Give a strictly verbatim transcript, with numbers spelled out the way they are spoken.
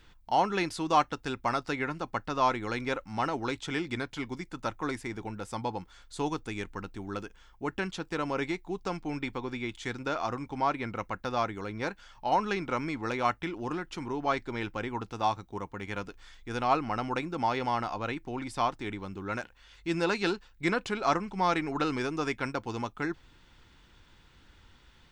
Online சூதாட்டத்தில் பணத்தை இழந்த பட்டதாரி இளைஞர் மன உளைச்சலில் கிணற்றில் குதித்து தற்கொலை செய்து கொண்ட சம்பவம் சோகத்தை ஏற்படுத்தியுள்ளது. ஒட்டன்சத்திரம் அருகே கூத்தம்பூண்டி பகுதியைச் சேர்ந்த அருண்குமார் என்ற பட்டதாரி இளைஞர் ஆன்லைன் ரம்மி விளையாட்டில் ஒரு லட்சம் ரூபாய்க்கு மேல் பறிகொடுத்ததாக கூறப்படுகிறது. இதனால் மனமுடைந்து மாயமான அவரை போலீசார் தேடி வந்துள்ளனர். இந்நிலையில் கிணற்றில் அருண்குமாரின் உடல் மிதந்ததைக் கண்ட பொதுமக்கள்